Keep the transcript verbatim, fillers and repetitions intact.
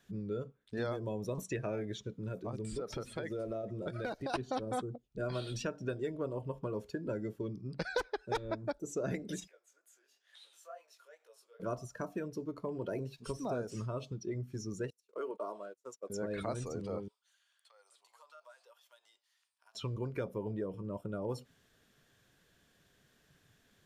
finde, die ja. mir immer umsonst die Haare geschnitten hat in so einem Luxusfriseurladen an der Friedrichstraße. Ja, Mann, und ich habe die dann irgendwann auch nochmal auf Tinder gefunden. ähm, das war eigentlich ganz witzig. Das war eigentlich korrekt, auch sogar gratis Kaffee und so bekommen und eigentlich kostet nice. halt so ein Haarschnitt irgendwie so sechzig Euro damals. Das war ja, krass, Alter. Euro. Die konnte aber halt auch, ich meine, die hat schon einen Grund gehabt, warum die auch noch in der Ausbildung